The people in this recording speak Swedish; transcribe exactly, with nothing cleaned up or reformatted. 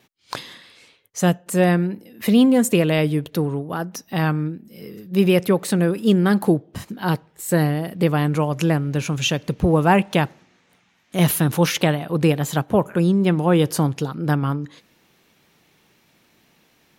Så att för Indiens del är jag djupt oroad. Vi vet ju också nu innan Coop att det var en rad länder som försökte påverka F N-forskare och deras rapport. Och Indien var ju ett sånt land där man